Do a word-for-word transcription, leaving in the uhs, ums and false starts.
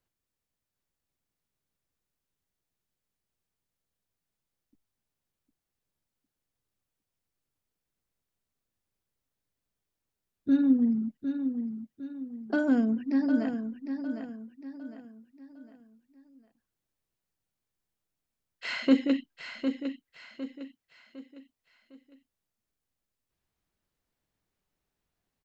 อืมอืมอืมเออนั่นเออแหละนั่นแหละนั่นแหละนั่นแหละนั่นแหละ